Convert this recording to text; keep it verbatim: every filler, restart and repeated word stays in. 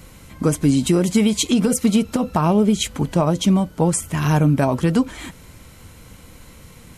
Gospođi Đurđević i gospođi Topalović putovat ćemo po starom Beogradu.